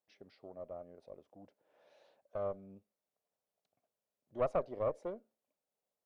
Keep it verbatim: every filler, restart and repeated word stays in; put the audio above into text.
Bildschirmschoner, Daniel, ist alles gut. Ähm, du hast halt die Rätsel